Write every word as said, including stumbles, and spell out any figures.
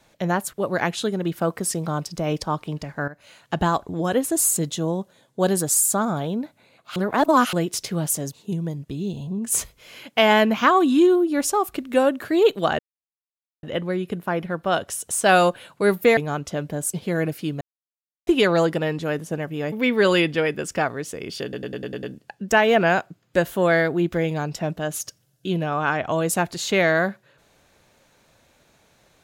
And that's what we're actually going to be focusing on today, talking to her about what is a sigil, what is a sign, how it relates to us as human beings, and how you yourself could go and create one, and where you can find her books. So we're very on Tempest here in a few minutes. I think you're really going to enjoy this interview. We really enjoyed this conversation. Diana, before we bring on Tempest, you know, I always have to share